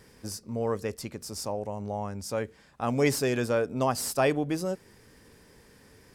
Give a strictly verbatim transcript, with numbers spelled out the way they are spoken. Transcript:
More of their tickets are sold online. So um, we see it as a nice, stable business.